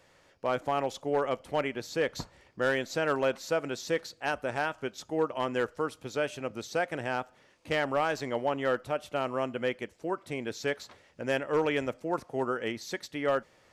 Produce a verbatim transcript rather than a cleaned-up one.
by a final score of twenty to six. Marion Center led seven to six at the half, but scored on their first possession of the second half. Cam Rising a one-yard touchdown run to make it fourteen to six, and then early in the fourth quarter a sixty-yard